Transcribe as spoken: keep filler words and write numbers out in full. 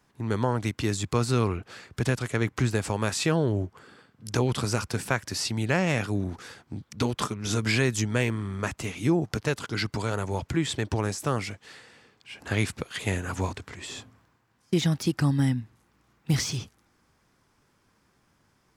Il me manque des pièces du puzzle. Peut-être qu'avec plus d'informations ou d'autres artefacts similaires ou d'autres objets du même matériau, peut-être que je pourrais en avoir plus, mais pour l'instant, je, je n'arrive pas rien à avoir de plus. C'est gentil quand même. Merci.